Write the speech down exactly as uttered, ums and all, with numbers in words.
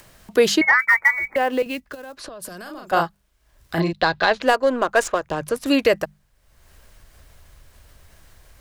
पेशी लेगीत करप सोंसना म्हाका आनी ताकाच लागून म्हाका स्वताचोच वीट येता.